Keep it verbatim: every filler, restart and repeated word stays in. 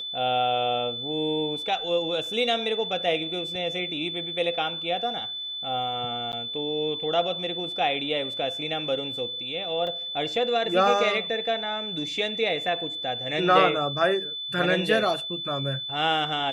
वो उसका वो, वो असली नाम मेरे को पता है क्योंकि उसने ऐसे टीवी पे भी पहले काम किया था ना, आ, तो थोड़ा बहुत मेरे को उसका आइडिया है। उसका असली नाम वरुण सोबती है और अरशद वारसी के कैरेक्टर का नाम दुष्यंत या ऐसा कुछ था, धनंजय। ना ना भाई, धनंजय राजपूत नाम है। हाँ हाँ